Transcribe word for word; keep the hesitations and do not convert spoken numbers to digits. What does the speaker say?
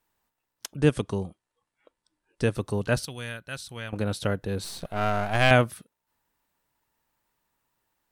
difficult, difficult. That's the way. That's the way I'm gonna start this. Uh, I have